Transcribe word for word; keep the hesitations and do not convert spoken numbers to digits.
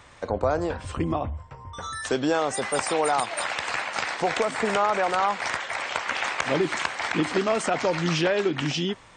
La compagne? Frima. C'est bien, cette façon-là. Pourquoi Frima, Bernard? Ben les, les Frimas, ça apporte du gel, du givre.